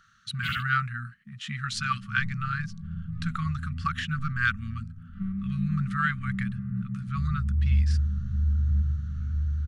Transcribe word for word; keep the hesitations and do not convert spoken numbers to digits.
Those men around her, and she herself, agonized, took on the complexion of a madwoman, of a woman very wicked, of the villain of the piece.